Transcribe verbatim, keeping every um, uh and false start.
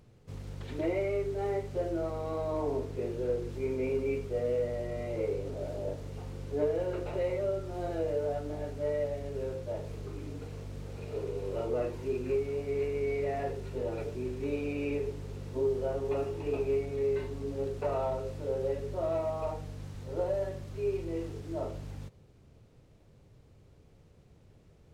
Mais maintenant que je suis militaire, je fais honneur à ma belle patrie, pour avoir crié à ceux qui vivent, pour avoir crié, vous ne passerez pas, retirez-vous.